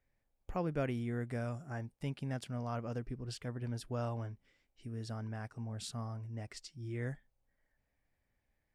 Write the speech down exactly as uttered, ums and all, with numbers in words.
probably about a year ago. I'm thinking that's when a lot of other people discovered him as well, when he was on Macklemore's song Next Year.